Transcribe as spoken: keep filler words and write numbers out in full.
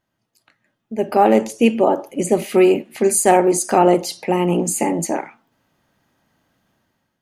The College Depot is a free, full-service college planning center.